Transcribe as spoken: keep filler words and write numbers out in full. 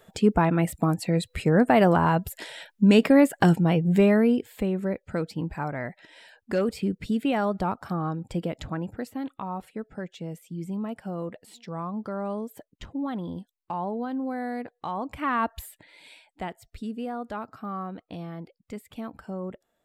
to you by my sponsors, Pure Vitalabs, makers of my very favorite protein powder. Go to P V L dot com to get twenty percent off your purchase using my code strong girls twenty, all one word, all caps. That's P V L dot com and discount code